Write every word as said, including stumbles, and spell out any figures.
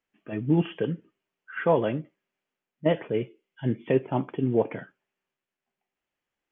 by Woolston, Sholing, Netley and Southampton Water.